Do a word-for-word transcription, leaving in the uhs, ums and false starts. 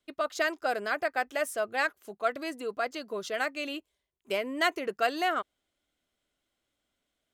पक्षान कर्नाटकांतल्या सगळ्यांक फुकट वीज दिवपाची घोशणा केली तेन्ना तिडकल्लें हांव.